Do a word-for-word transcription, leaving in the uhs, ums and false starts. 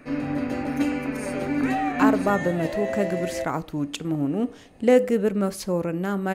አርባ በመቶ ከግብር ስርዓቱ ውጭ መሆኑ ለግብር መሰወርና